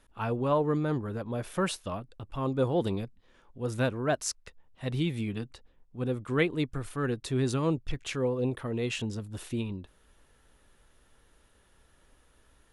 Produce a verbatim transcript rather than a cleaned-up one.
I well remember that my first thought, upon beholding it, was that Retzk, had he viewed it, would have greatly preferred it to his own pictorial incarnations of the fiend.